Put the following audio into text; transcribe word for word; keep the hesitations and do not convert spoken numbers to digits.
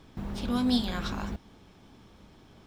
คิดว่ามีนะคะ